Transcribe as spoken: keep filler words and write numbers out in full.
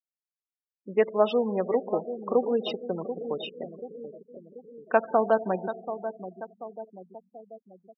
Дед вложил мне в руку круглые часы на цепочке. Как солдат магистр.